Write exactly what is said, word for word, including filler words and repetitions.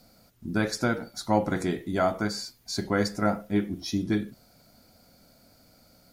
Dexter scopre che Yates sequestra e uccide